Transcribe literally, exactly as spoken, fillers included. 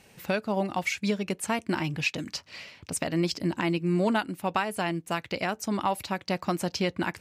Bevölkerung auf schwierige Zeiten eingestimmt. Das werde nicht in einigen Monaten vorbei sein, sagte er zum Auftakt der konzertierten Aktion